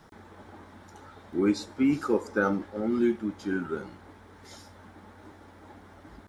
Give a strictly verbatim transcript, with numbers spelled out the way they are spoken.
We speak of them only to children.